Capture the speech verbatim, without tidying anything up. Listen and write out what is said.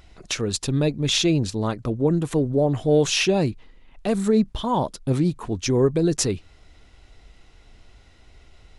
manufacturers to make machines like the wonderful one-horse Shay, every part of equal durability.